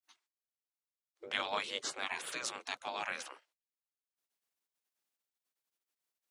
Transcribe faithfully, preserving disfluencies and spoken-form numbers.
Біологічний расизм та колоризм